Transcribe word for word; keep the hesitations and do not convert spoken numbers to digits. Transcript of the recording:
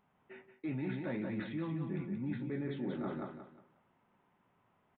En esta edición de Miss Venezuela.